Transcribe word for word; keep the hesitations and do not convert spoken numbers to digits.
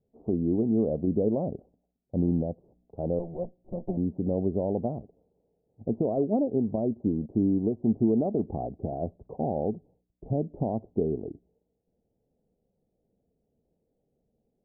for you in your everyday life. I mean, that's kind of what Something You Should Know is all about. And so I want to invite you to listen to another podcast called TED Talks Daily.